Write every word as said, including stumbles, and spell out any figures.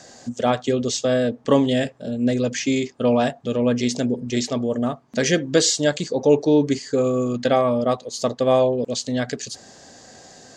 vrátil do své pro mě nejlepší role, do role Jasona, Jasona Bourna. Takže bez nějakých okolků bych teda rád odstartoval vlastně nějaké představení.